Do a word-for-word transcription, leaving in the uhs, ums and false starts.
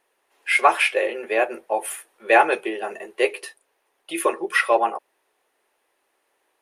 Schwachstellen werden auf Wärmebildern entdeckt, die von Hubschraubern